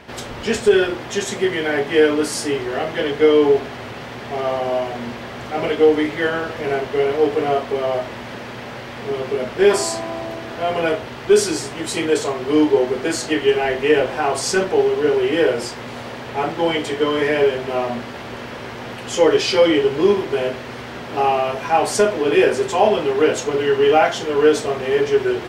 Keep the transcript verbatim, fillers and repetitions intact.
Just to just to give you an idea, let's see here. I'm going to go. Um, I'm going to go over here, and I'm going to open up. Uh, I'm going to open up this. I'm going to. This is you've seen this on Google, but this gives you an idea of how simple it really is. I'm going to go ahead and um, sort of show you the movement, uh, how simple it is. It's all in the wrist. Whether you're relaxing the wrist on the edge of the